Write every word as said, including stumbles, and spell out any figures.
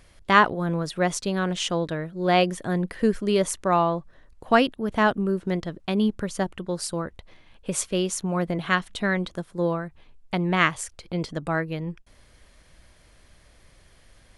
That one was resting on a shoulder, legs uncouthly asprawl, quite without movement of any perceptible sort, his face more than half turned to the floor, and masked into the bargain.